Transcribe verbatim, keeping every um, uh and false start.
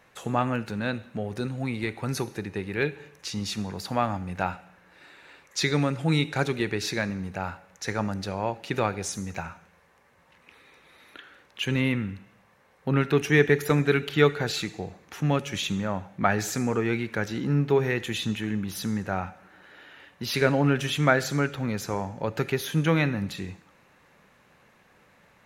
소망을 두는 모든 홍익의 권속들이 되기를 진심으로 소망합니다. 지금은 홍익 가족 예배 시간입니다. 제가 먼저 기도하겠습니다. 주님, 오늘도 주의 백성들을 기억하시고 품어주시며 말씀으로 여기까지 인도해 주신 줄 믿습니다. 이 시간 오늘 주신 말씀을 통해서 어떻게 순종했는지,